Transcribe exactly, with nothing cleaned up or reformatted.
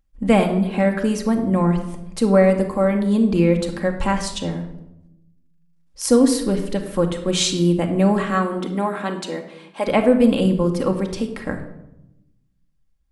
Then Heracles went north to where the Coryneian deer took her pasture. So swift of foot was she that no hound nor hunter had ever been able to overtake her.